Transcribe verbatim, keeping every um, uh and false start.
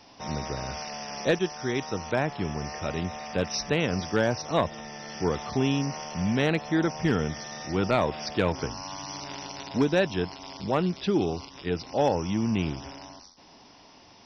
in the grass. Edgit creates a vacuum when cutting that stands grass up for a clean, manicured appearance without scalping. With Edgit, one tool is all you need.